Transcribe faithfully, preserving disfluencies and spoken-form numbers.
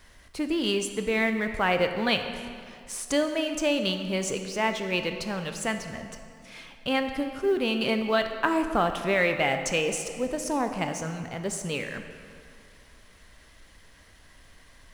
To these the Baron replied at length, still maintaining his exaggerated tone of sentiment, and concluding in what I thought very bad taste with a sarcasm and a sneer.